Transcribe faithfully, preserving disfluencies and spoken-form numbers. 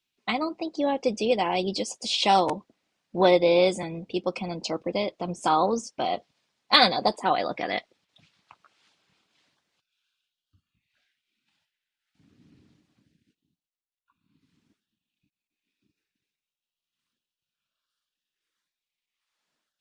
I don't think you have to do that. You just have to show what it is and people can interpret it themselves. But I don't know. That's how I look at it.